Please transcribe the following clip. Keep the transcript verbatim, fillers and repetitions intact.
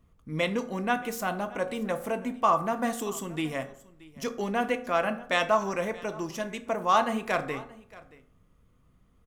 ਮੈਨੂੰ ਉਨ੍ਹਾਂ ਕਿਸਾਨਾਂ ਪ੍ਰਤੀ ਨਫ਼ਰਤ ਦੀ ਭਾਵਨਾ ਮਹਿਸੂਸ ਹੁੰਦੀ ਹੈ ਜੋ ਉਨ੍ਹਾਂ ਦੇ ਕਾਰਨ ਪੈਦਾ ਹੋ ਰਹੇ ਪ੍ਰਦੂਸ਼ਣ ਦੀ ਪਰਵਾਹ ਨਹੀਂ ਕਰਦੇ।